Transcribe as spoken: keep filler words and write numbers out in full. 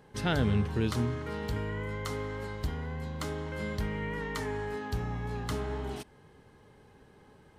Time in prison.